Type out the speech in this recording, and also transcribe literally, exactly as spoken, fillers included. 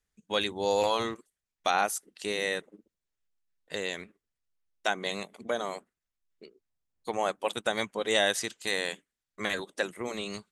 voleibol, básquet, eh, también, bueno, como deporte también podría decir que me gusta el running,